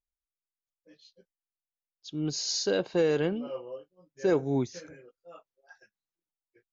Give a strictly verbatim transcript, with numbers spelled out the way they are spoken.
Ttemsafarren tagut.